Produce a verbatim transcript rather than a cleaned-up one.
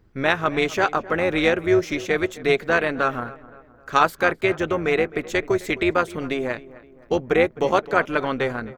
ਮੈਂ ਹਮੇਸ਼ਾ ਆਪਣੇ ਰੀਅਰਵਿਊ ਸ਼ੀਸ਼ੇ ਵਿੱਚ ਦੇਖਦਾ ਰਹਿੰਦਾ ਹਾਂ, ਖਾਸ ਕਰਕੇ ਜਦੋਂ ਮੇਰੇ ਪਿੱਛੇ ਕੋਈ ਸਿਟੀ ਬੱਸ ਹੁੰਦੀ ਹੈ। ਉਹ ਬ੍ਰੇਕ ਬਹੁਤ ਘੱਟ ਲਗਾਉਂਦੇ ਹਨ।